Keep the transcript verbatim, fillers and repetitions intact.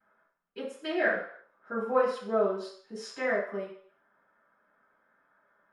It's there! Her voice rose hysterically.